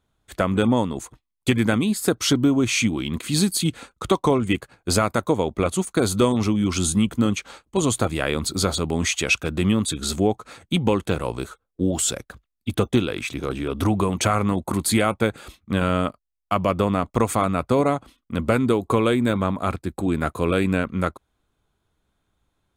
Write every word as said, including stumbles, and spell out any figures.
Chtam demonów. Kiedy na miejsce przybyły siły inkwizycji, ktokolwiek zaatakował placówkę, zdążył już zniknąć, pozostawiając za sobą ścieżkę dymiących zwłok i bolterowych łusek. I to tyle, jeśli chodzi o drugą czarną krucjatę e, Abaddona Profanatora. Będą kolejne, mam artykuły na kolejne, na